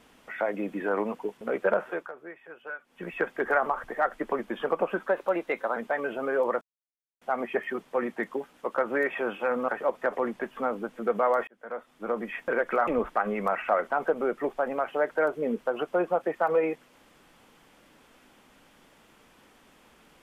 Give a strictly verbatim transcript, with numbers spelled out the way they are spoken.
szali wizerunku. No i teraz okazuje się, że oczywiście w tych ramach tych akcji politycznych, bo to wszystko jest polityka. Pamiętajmy, że my obracamy się wśród polityków. Okazuje się, że no, jakaś opcja polityczna zdecydowała się teraz zrobić reklamę minus pani marszałek. Tamte były plus pani marszałek, teraz minus. Także to jest na tej samej